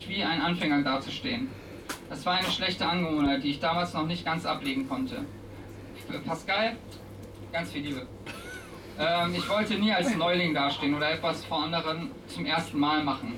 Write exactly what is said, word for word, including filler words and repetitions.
wie ein Anfänger dazustehen. Das war eine schlechte Angewohnheit, die ich damals noch nicht ganz ablegen konnte. Für Pascal, ganz viel Liebe. Ähm, ich wollte nie als Neuling dastehen oder etwas vor anderen zum ersten Mal machen.